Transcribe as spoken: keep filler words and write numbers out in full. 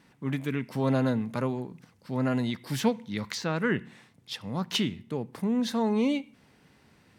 우리들을 구원하는 바로 구원하는 이 구속 역사를 정확히 또 풍성히